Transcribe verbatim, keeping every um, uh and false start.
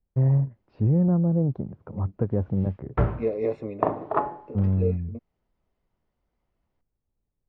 えー、じゅうなな連勤ですか？全く休みなく。いや、休みなく。うで、ん。